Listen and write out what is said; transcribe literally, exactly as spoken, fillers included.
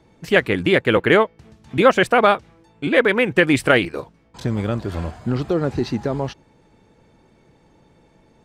Decía que el día que lo creó, Dios estaba levemente distraído. ¿Inmigrantes o no? Nosotros necesitamos